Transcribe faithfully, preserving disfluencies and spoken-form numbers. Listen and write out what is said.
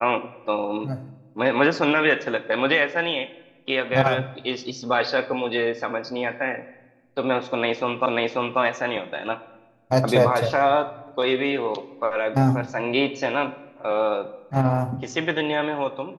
हाँ, हाँ। तो मैं मुझे सुनना भी अच्छा लगता है। मुझे ऐसा नहीं है कि हाँ। अगर इस इस भाषा को मुझे समझ नहीं आता है तो मैं उसको नहीं सुनता नहीं सुनता हूँ, ऐसा नहीं होता है ना। अभी अच्छा अच्छा। भाषा कोई भी हो, पर अगर पर हाँ संगीत से ना, अ, हाँ। किसी भी दुनिया में हो तुम,